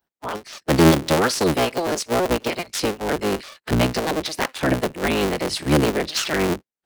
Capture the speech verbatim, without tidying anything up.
Um, but then the dorsal vagal is where we get into more the amygdala, which is that part of the brain that is really registering